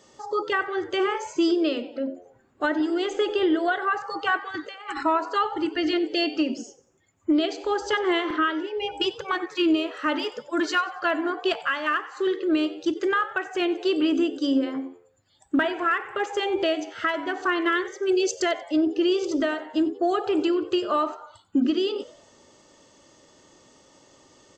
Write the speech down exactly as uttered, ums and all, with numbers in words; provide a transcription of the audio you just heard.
को क्या बोलते हैं? सीनेट। और यूएसए के लोअर हाउस को क्या बोलते हैं? House of representatives. Next question है, हाल ही में वित्त मंत्री ने हरित ऊर्जा उपकरणों के आयात शुल्क में कितना परसेंट की वृद्धि की है? By what percentage has the finance minister increased the import duty of green